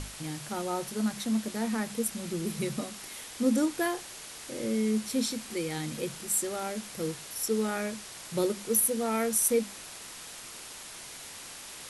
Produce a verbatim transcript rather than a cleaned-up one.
Yani kahvaltıdan akşama kadar herkes noodle yiyor. Noodle da e, çeşitli, yani etlisi var, tavuklusu var, balıklısı var, seb